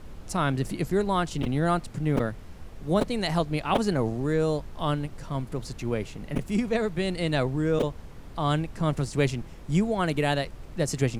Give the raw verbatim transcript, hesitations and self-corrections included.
times, if if you're launching and you're an entrepreneur, one thing that helped me, I was in a real uncomfortable situation. And if you've ever been in a real uncomfortable situation, you want to get out of that, that situation